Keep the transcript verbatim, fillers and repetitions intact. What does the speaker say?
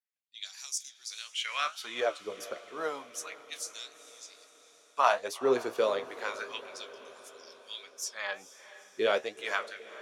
You got housekeepers that don't show up, so you have to go inspect the rooms. Like, it's not easy. But it's really fulfilling because it opens up the door for a lot of moments. And, you know, I think you have to